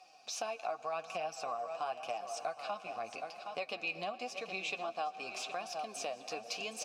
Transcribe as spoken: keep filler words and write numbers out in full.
Cite our broadcasts or our podcasts are copyrighted. There can be no distribution without the express consent of T N C